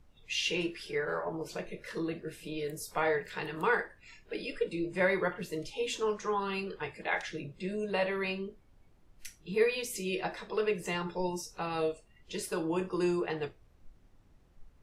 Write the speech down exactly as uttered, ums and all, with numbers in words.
shape here, almost like a calligraphy inspired kind of mark. But you could do very representational drawing. I could actually do lettering. Here you see a couple of examples of just the wood glue and the